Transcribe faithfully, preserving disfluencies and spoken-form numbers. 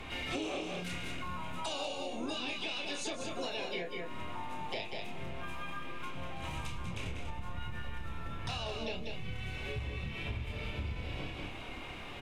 Oh my God, there's so much blood out here. Okay, okay. Oh no, no.